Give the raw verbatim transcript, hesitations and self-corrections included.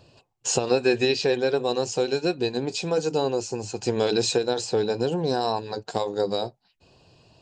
Sana dediği şeyleri bana söyledi. Benim içim acıdı anasını satayım. Öyle şeyler söylenir mi ya anlık kavgada?